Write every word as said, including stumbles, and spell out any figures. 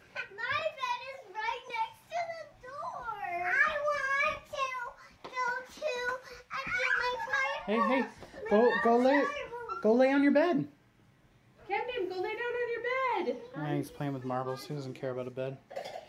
My bed is right next to the door. I want to go to and do my fireworks. Hey, hey, go, go lay, go lay on your bed. Camden, go lay down on your bed. Yeah, he's playing with marbles. He doesn't care about a bed.